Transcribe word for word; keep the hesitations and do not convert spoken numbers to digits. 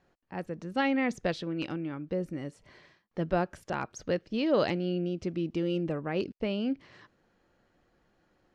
as a designer, especially when you own your own business, the buck stops with you and you need to be doing the right thing